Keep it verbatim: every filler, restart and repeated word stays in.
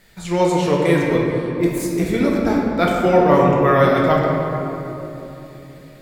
as Roserstroke is, but it's, if you look at that, that foreground where I, I talked